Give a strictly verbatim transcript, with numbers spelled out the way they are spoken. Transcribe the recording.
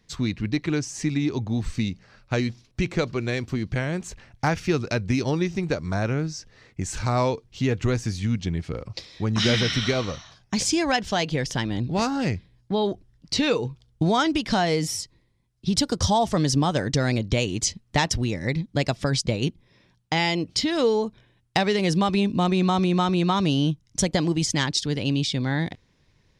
sweet, ridiculous, silly, or goofy, how you pick up a name for your parents, I feel that the only thing that matters is how he addresses you, Jennifer, when you guys are together. I see a red flag here, Simon. Why? Well, two. One, because he took a call from his mother during a date. That's weird, like a first date. And two, everything is mommy, mommy, mommy, mommy, mommy. It's like that movie Snatched with Amy Schumer.